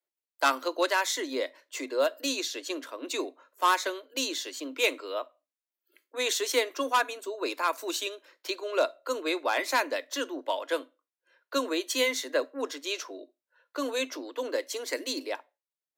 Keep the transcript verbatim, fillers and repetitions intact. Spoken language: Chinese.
党和国家事业取得历史性成就，发生历史性变革，为实现中华民族伟大复兴提供了更为完善的制度保证，更为坚实的物质基础，更为主动的精神力量。